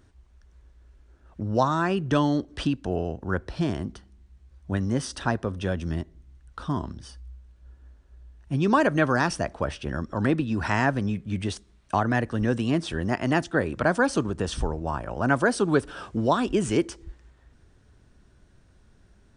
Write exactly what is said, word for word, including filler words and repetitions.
Why don't people repent when this type of judgment comes? And you might have never asked that question, or, or maybe you have and you, you just automatically know the answer, and that, and that's great. But I've wrestled with this for a while, and I've wrestled with, why is it